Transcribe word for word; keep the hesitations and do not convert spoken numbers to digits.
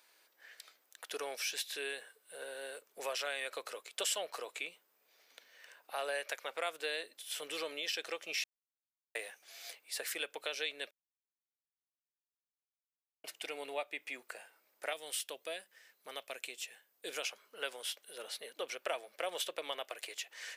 którą wszyscy e, uważają jako kroki. To są kroki, ale tak naprawdę to są dużo mniejsze kroki niż się wydaje. I za chwilę pokażę inne, w którym on łapie piłkę. Prawą stopę ma na parkiecie. Przepraszam, lewą, zaraz nie, dobrze, prawą. Prawą stopę ma na parkiecie.